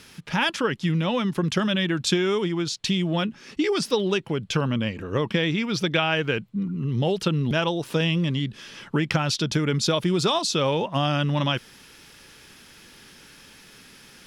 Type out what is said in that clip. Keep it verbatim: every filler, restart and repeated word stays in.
Patrick, you know him from Terminator two. He was T one. He was the liquid Terminator, okay? He was the guy that molten metal thing, and he'd reconstitute himself. He was also on one of my